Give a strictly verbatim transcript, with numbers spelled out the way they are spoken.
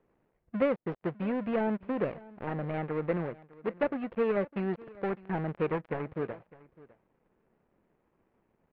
This is The View Beyond Pluto. I'm Amanda Rabinowitz with W K S U's sports commentator Jerry Pluto.